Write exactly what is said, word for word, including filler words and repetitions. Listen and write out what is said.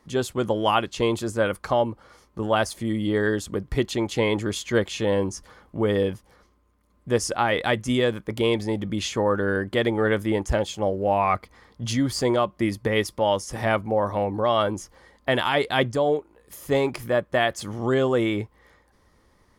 just with a lot of changes that have come the last few years with pitching change restrictions, with this I- idea that the games need to be shorter, getting rid of the intentional walk, juicing up these baseballs to have more home runs. And I, I don't think that that's really